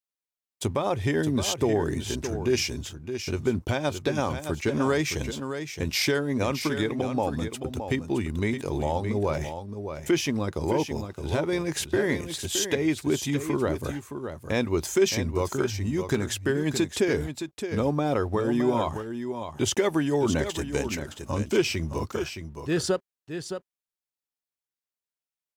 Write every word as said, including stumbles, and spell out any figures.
It's about hearing it's about the stories hearing and stories traditions, and traditions that have been passed have been down passed for generations, down for generations and sharing and unforgettable, unforgettable moments with the people you meet along the way. Along the way. Fishing like a Fishing local like a is having an experience, having an experience that stays with you forever. With you forever. And with Fishing and with Booker, Fishing you can experience, you can experience it, too, it too, no matter where, no you, matter are. where you are. Discover your, Discover next, your adventure next adventure on Fishing Booker. On Fishing Booker. This up, this up.